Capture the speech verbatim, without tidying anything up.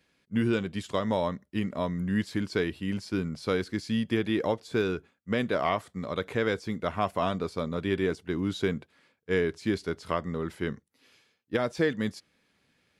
nyhederne de strømmer om, ind om nye tiltag hele tiden. Så jeg skal sige, at det her det er optaget mandag aften, og der kan være ting, der har forandret sig, når det her det altså bliver udsendt øh, tirsdag tretten nul fem. Jeg har talt med en